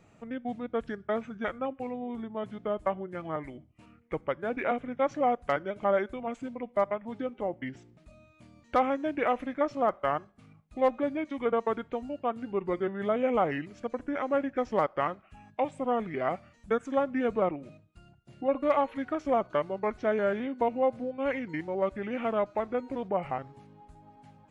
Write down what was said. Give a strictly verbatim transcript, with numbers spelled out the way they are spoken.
Ini bumi tercinta sejak enam puluh lima juta tahun yang lalu, tepatnya di Afrika Selatan yang kala itu masih merupakan hujan tropis. Tak hanya di Afrika Selatan, keluarganya juga dapat ditemukan di berbagai wilayah lain seperti Amerika Selatan, Australia, dan Selandia Baru. Warga Afrika Selatan mempercayai bahwa bunga ini mewakili harapan dan perubahan.